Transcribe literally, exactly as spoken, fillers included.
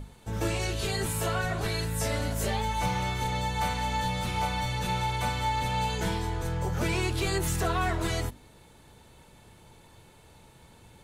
Start with